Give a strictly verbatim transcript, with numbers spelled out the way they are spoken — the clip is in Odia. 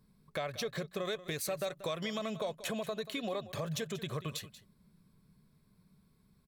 କାର୍ଯ୍ୟକ୍ଷେତ୍ରରେ ପେସାଦାର କର୍ମୀମାନଙ୍କ ଅକ୍ଷମତା ଦେଖି ମୋର ଧୈର୍ଯ୍ୟଚ୍ୟୁତି ଘଟୁଛି।